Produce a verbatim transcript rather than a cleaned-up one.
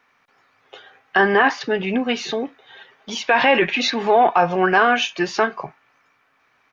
Un asthme du nourrisson disparaît le plus souvent avant l'âge de cinq ans.